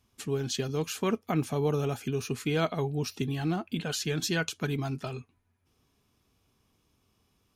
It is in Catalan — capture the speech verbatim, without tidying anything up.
Influència d'Oxford en favor de la filosofia agustiniana i la ciència experimental.